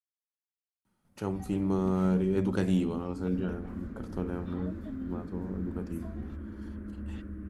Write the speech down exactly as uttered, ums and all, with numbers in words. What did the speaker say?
C'è un film eh, educativo, una cosa del genere, un cartone un- animato educativo.